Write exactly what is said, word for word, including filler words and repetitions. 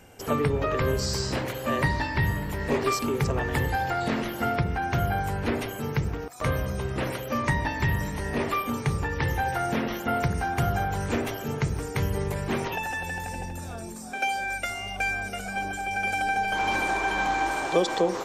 अभी वो डेंजरस है और जिसकी चलाने में दोस्तों